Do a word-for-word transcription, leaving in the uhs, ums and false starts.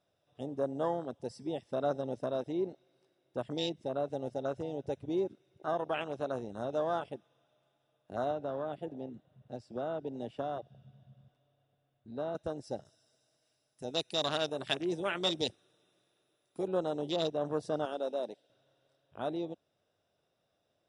عند النوم التسبيح ثلاثا وثلاثين، تحميد ثلاثا وثلاثين، وتكبير أربعا وثلاثين. هذا واحد هذا واحد من أسباب النشاط. لا تنسى، تذكر هذا الحديث واعمل به. كلنا نجاهد أنفسنا على ذلك. علي بن